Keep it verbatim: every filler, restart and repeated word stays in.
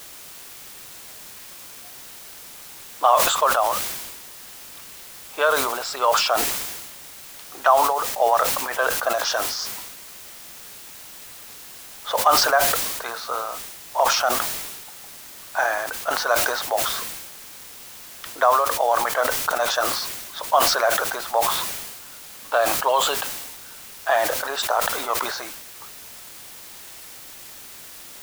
Now if you scroll down, here you will see option download over meter connections. So unselect this uh, option and unselect this box, download over metered connections. So unselect this box, then close it and restart your P C.